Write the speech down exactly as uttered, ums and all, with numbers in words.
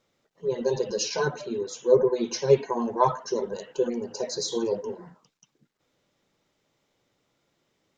He invented the Sharp-Hughes rotary tri-cone rock drill bit during the Texas oil boom.